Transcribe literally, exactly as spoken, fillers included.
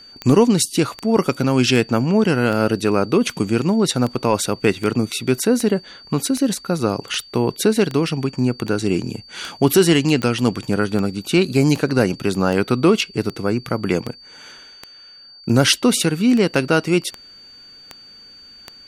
Но ровно с тех пор, как она уезжает на море, родила дочку, вернулась, она пыталась опять вернуть к себе Цезаря, но Цезарь сказал, что Цезарь должен быть не подозрение. У Цезаря не должно быть нерожденных детей, я никогда не признаю эту дочь, это твои проблемы. На что Сервилия тогда ответила: